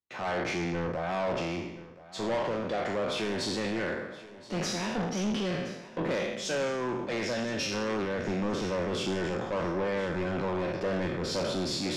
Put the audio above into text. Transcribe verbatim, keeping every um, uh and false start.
Chiatry, neurobiology. So welcome, Doctor Webster and Suzanne Muir. Thanks for having me. Thank you. Okay, so as I mentioned earlier, I think most of our listeners are quite aware of the ongoing epidemic with substance use